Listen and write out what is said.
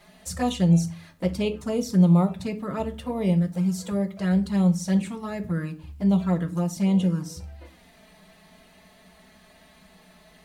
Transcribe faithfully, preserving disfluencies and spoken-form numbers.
discussions that take place in the Mark Taper Auditorium at the historic downtown Central Library in the heart of Los Angeles.